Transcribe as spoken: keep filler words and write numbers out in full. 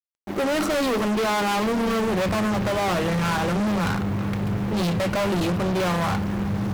กูไม่เคยอยู่คนเดียวนะมึงอยู่ด้วยกันมาตลอดเลยนะแล้วมึงอ่ะหนีไปเกาหลีคนเดียวอ่ะ